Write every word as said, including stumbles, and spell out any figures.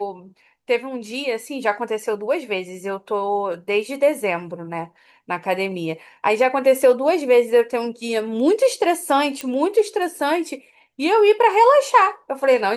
Teve um dia, assim, já aconteceu duas vezes. Eu tô desde dezembro, né, na academia. Aí já aconteceu duas vezes eu ter um dia muito estressante, muito estressante, e eu ir pra relaxar. Eu falei, não,